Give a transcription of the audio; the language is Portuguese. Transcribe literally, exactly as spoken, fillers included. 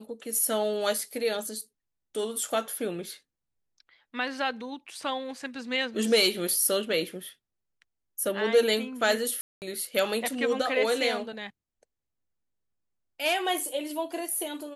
que são as crianças, todos os quatro filmes. Mas os adultos são sempre os mesmos? Os mesmos, são os mesmos. Só muda ah, o elenco que faz os filhos. Realmente é muda vão o elenco. Né? É, mas eles vão crescendo